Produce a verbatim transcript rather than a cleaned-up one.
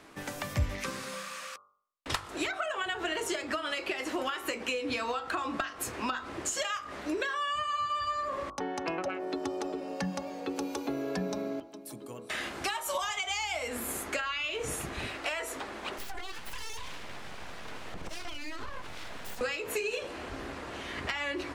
Yeah, hello, wonderful ladies. You're gonna make it for once again here. Welcome back to my channel. To God. Guess what it is, guys? It's twenty and